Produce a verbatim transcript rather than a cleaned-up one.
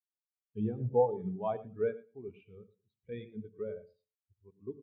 A young boy in a white and red polo shirt is playing in the grass with what looks